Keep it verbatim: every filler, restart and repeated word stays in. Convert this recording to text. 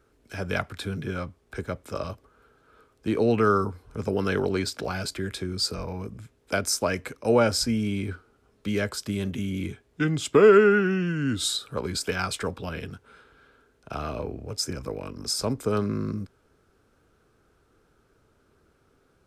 had the opportunity to pick up the the older, or the one they released last year too. So that's like O S E B X D and D in space, or at least the astral plane. Uh, what's the other one? Something.